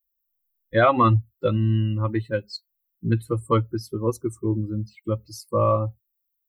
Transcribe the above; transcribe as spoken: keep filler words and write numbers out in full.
Ja, Mann, dann habe ich halt mitverfolgt, bis wir rausgeflogen sind. Ich glaube, das war